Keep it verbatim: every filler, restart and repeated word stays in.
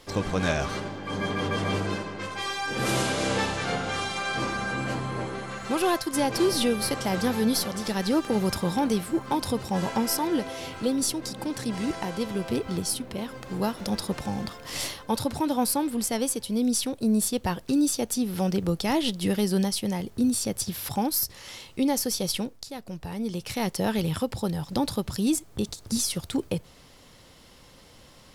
Entrepreneur. Bonjour à toutes et à tous, je vous souhaite la bienvenue sur Dig Radio pour votre rendez-vous Entreprendre Ensemble, l'émission qui contribue à développer les super pouvoirs d'entreprendre. Entreprendre Ensemble, vous le savez, c'est une émission initiée par Initiative Vendée Bocage du réseau national Initiative France, une association qui accompagne les créateurs et les repreneurs d'entreprises et qui surtout est